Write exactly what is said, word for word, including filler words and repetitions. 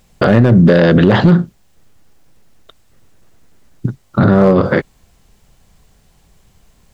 عنب باللحمة. اه